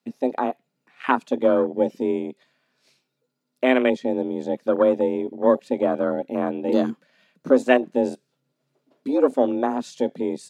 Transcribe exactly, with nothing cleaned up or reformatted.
I think I have to go with the animation and the music, the way they work together, and they yeah. present this beautiful masterpiece